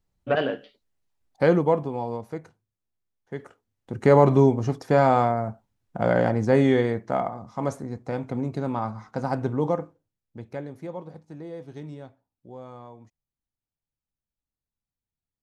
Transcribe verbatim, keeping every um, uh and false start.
بلد. حلو برضو موضوع، فكرة فكرة. تركيا برضو شفت فيها آه، يعني زي بتاع خمس ست ايام كاملين كده مع كذا حد بلوجر بيتكلم فيها برضو، حته اللي هي في غينيا و-